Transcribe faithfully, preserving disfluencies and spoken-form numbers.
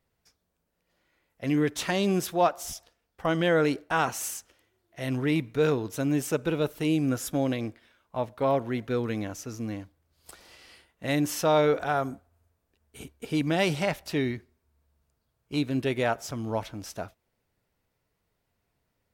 And he retains what's primarily us and rebuilds. And there's a bit of a theme this morning of God rebuilding us, isn't there? And so um, he, he may have to even dig out some rotten stuff.